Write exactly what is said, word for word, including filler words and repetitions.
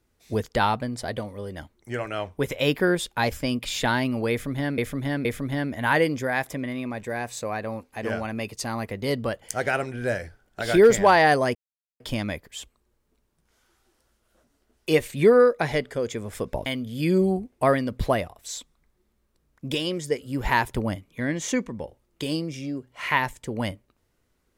With Dobbins, I don't really know. You don't know? With Akers, I think shying away from him, away from him, away from him, and I didn't draft him in any of my drafts, so I don't I don't yeah. want to make it sound like I did, but I got him today. I got here's Cam. Why I like Cam Akers. If you're a head coach of a football and you are in the playoffs, games that you have to win, you're in a Super Bowl, games you have to win,